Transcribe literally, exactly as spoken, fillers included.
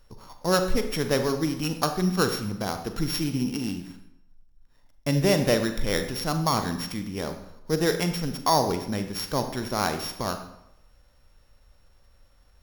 or a picture they were reading or conversing about the preceding eve. And then they repaired to some modern studio, where their entrance always made the sculptor's eyes sparkle.